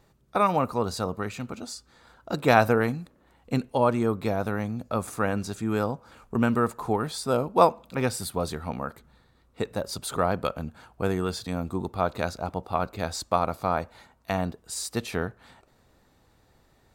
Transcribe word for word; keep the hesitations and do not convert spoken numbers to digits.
I don't want to call it a celebration, but just a gathering, an audio gathering of friends, if you will. Remember, of course, though, well, I guess this was your homework. Hit that subscribe button, whether you're listening on Google Podcasts, Apple Podcasts, Spotify, and Stitcher.